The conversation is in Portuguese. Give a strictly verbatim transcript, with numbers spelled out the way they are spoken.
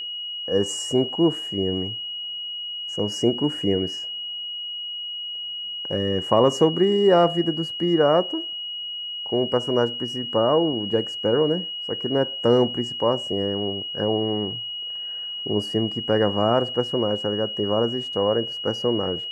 É cinco filmes. São cinco filmes. É, fala sobre a vida dos piratas, com o personagem principal, o Jack Sparrow, né? Só que ele não é tão principal assim. É um, é um, um filme que pega vários personagens, tá ligado? Tem várias histórias entre os personagens.